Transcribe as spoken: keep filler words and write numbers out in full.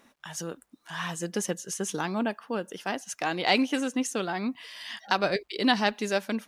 Also, ah, sind das jetzt, ist das lang oder kurz? Ich weiß es gar nicht. Eigentlich ist es nicht so lang, aber irgendwie innerhalb dieser fünf